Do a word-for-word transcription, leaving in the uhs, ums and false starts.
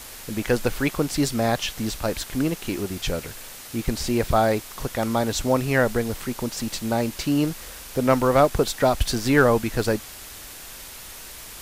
And because the frequencies match, these pipes communicate with each other. You can see if I click on minus one here, I bring the frequency to nineteen. The number of outputs drops to zero because I